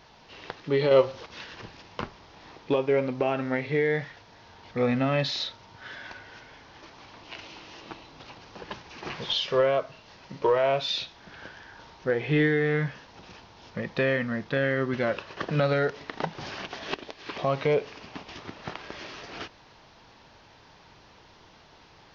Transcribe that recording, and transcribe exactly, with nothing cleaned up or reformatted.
We have leather on the bottom right here, really nice. The strap, brass right here, right there, and right there. We got another pocket.